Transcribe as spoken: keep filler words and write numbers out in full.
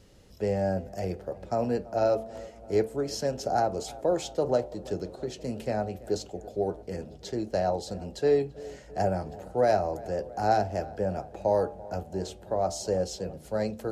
been a proponent of ever since I was first elected to the Christian County Fiscal Court in two thousand two, and I'm proud that I have been a part of this process in Frankfort.